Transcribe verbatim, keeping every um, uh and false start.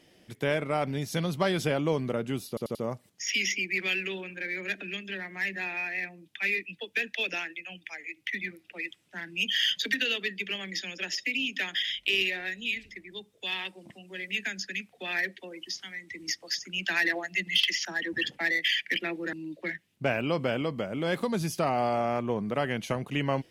terra, se non sbaglio sei a Londra, giusto? Sì, sì, vivo a Londra, vivo a Londra oramai da eh, un paio, un po', bel po' d'anni, non un paio, più di un paio d'anni. Subito dopo il diploma mi sono trasferita e uh, niente, vivo qua, compongo le mie canzoni qua e poi giustamente mi sposto in Italia quando è necessario per fare, per lavorare comunque. Bello, bello, bello. E come si sta a Londra? Che c'è un clima